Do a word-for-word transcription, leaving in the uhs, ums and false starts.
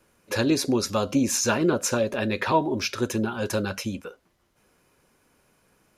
Im Orientalismus war dies seinerzeit eine kaum umstrittene Alternative.